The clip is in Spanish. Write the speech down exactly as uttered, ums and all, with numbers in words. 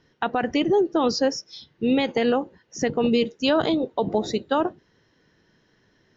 A partir de entonces, Metelo se convirtió en opositor.